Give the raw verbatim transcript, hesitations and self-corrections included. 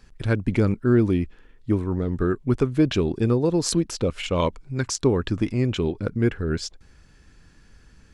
It had begun early, you'll remember, with a vigil in a little sweetstuff shop next door to the Angel at Midhurst.